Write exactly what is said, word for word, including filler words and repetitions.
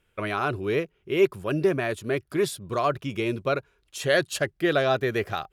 درمیان ہوئے ایک ون ڈے میچ میں کرس براڈ کی گیند پر چھ چھکے لگاتے دیکھا۔